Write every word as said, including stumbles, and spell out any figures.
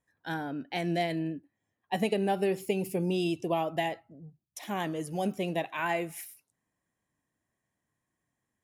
Um, and then I think another thing for me throughout that time is one thing that I've